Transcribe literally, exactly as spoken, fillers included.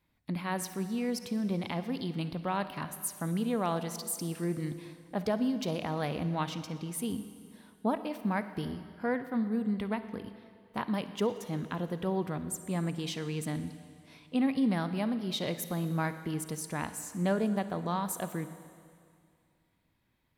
and has for years tuned in every evening to broadcasts from meteorologist Steve Rudin of W J L A in Washington, D C What if Mark B. heard from Rudin directly? That might jolt him out of the doldrums, Byamagisha reasoned. In her email, Byamagisha explained Mark B.'s distress, noting that the loss of Rudin